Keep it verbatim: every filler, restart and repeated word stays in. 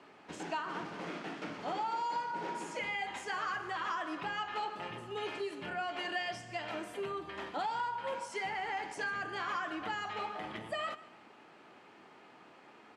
Ociecza na libapo, zmuknij z brody resztkę snów. Obudź się, czarna libapo.